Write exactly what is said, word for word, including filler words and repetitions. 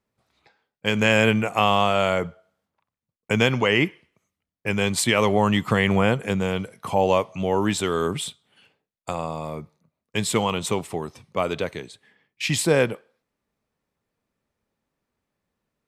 And then, uh, and then wait, and then see how the war in Ukraine went, and then call up more reserves, uh, and so on and so forth by the decades. She said,